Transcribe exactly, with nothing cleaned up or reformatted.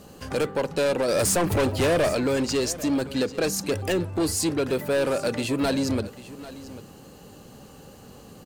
Reporters sans frontières, l'O N G estime qu'il est presque impossible de faire du journalisme